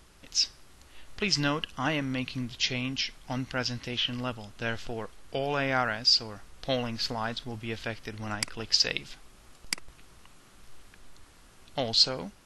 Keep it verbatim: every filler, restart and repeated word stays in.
Please note I am making the change on presentation level, therefore all A R S or polling slides will be affected when I click Save. Also,